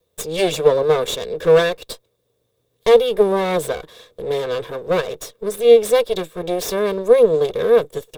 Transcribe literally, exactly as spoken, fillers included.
usual emotion, correct? Eddie Garraza, the man on her right, was the executive producer and ringleader of the